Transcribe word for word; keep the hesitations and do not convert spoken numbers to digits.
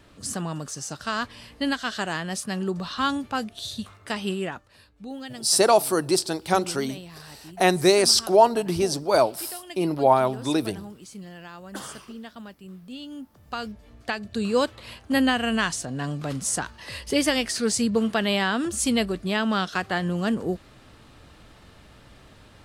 sa mga magsasaka na nakakaranas ng lubhang pagkahirap. Set off for a distant country and there squandered his wealth in wild living. Sa pinakamatinding pagtagtuyot na naranasan ng bansa. Sa isang eksklusibong panayam, sinagot niya ang mga katanungan